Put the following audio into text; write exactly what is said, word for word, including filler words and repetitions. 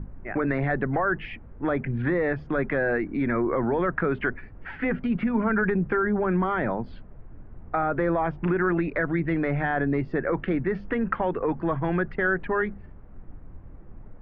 yeah. when they had to march like this, like a, you know, a roller coaster, five thousand two hundred thirty-one miles. Uh, they lost literally everything they had, and they said, okay, this thing called Oklahoma Territory,